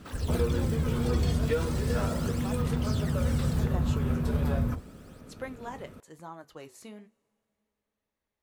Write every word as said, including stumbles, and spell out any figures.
Spring Lettings is on its way soon.